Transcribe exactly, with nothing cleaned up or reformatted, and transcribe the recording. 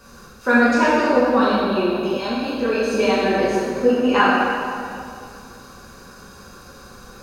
From a technical point of view, the M P three standard is completely out.